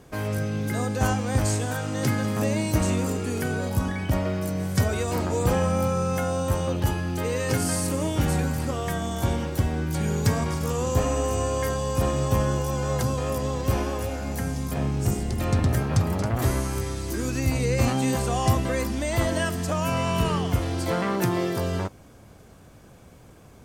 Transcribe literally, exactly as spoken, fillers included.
No direction in the things you do, for your world is soon to come to a close. Through the ages, all great men have taught